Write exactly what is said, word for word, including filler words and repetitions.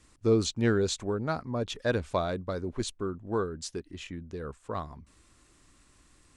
Those nearest were not much edified by the whispered words that issued therefrom.